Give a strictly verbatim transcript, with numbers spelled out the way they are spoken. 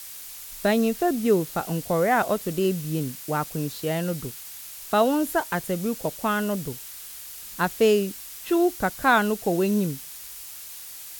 Banyimfa bio fa nkɔre a ɔtɔ do ebien wɔ akwanhyia no do. Fa wo nsa atabiri kɔkwan no do. Afei, twiw kakraa no kɔ w'enyim.